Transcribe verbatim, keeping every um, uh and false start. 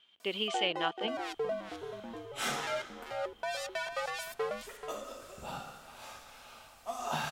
Did he say nothing?